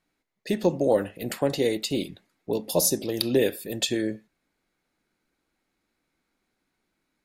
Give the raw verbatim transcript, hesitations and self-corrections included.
People born in twenty eighteen will possibly live into